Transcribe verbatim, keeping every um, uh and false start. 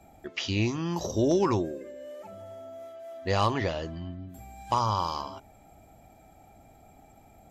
平葫芦，良人把